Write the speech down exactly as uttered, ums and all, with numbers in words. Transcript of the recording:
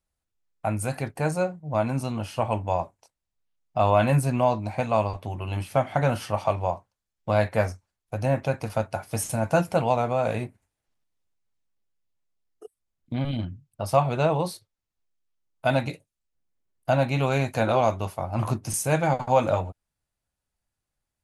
هنذاكر كذا وهننزل نشرحه لبعض، او هننزل نقعد نحل على طول، واللي مش فاهم حاجة نشرحها لبعض، وهكذا. فالدنيا ابتدت تفتح في السنة تالتة. الوضع بقى ايه؟ امم يا صاحبي ده بص، انا جي انا جيله ايه، كان الاول على الدفعة، انا كنت السابع وهو الاول.